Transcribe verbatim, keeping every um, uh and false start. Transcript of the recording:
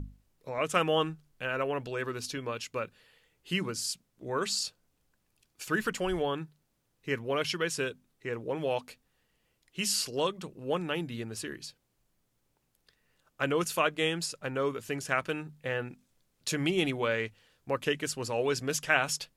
a lot of time on, and I don't want to belabor this too much, but he was worse. Three for twenty-one. He had one extra base hit. He had one walk. He slugged one ninety in the series. I know it's five games. I know that things happen. And to me anyway, Markakis was always miscast